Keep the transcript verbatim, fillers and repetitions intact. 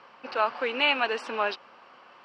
To ako i nema da se može